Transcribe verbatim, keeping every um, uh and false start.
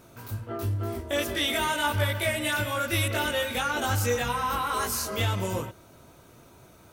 Espigada, pequeña, gordita, delgada, serás mi amor.